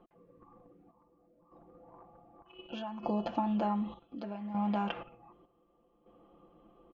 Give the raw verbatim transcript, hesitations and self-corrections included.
жан клод ван дамм двойной удар.